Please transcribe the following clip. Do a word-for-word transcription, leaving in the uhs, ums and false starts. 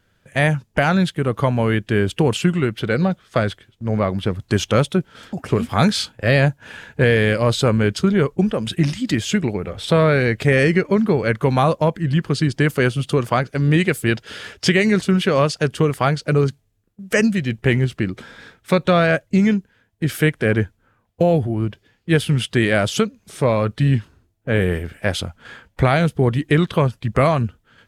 af Berlingske. Der kommer et øh, stort cykelløb til Danmark. Faktisk, nogen vil argumentere for det største. Okay. Tour de France. Ja, ja. Øh, og som øh, tidligere ungdomselite cykelrytter, så øh, kan jeg ikke undgå at gå meget op i lige præcis det, for jeg synes, Tour de France er mega fedt. Til gengæld synes jeg også, at Tour de France er noget vanvittigt pengespil. For der er ingen effekt af det overhovedet. Jeg synes, det er synd for de øh, altså, plejehjemsbrugere, de ældre, de børn,